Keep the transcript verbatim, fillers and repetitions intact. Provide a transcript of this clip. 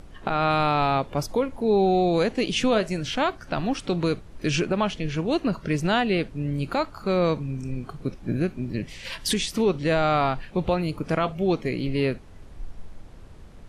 а, поскольку это еще один шаг к тому, чтобы домашних животных признали не как какое-то существо для выполнения какой-то работы или